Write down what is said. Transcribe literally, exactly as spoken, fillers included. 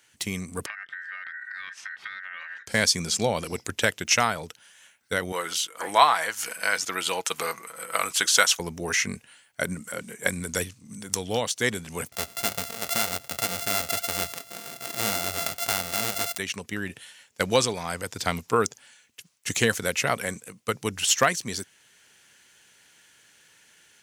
passing this law that would protect a child that was alive as the result of a unsuccessful abortion, and and they, the law stated that gestational period that was alive at the time of birth to, to care for that child. And but what strikes me is that